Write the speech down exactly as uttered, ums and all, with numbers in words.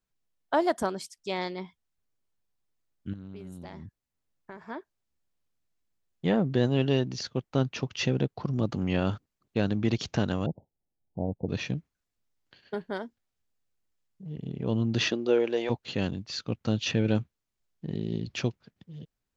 Öyle tanıştık yani biz de. Hmm. Hı hı. Ya ben öyle Discord'dan çok çevre kurmadım ya. Yani bir iki tane var arkadaşım. Hı hı. Ee, onun dışında öyle yok yani. Discord'dan çevrem ee, çok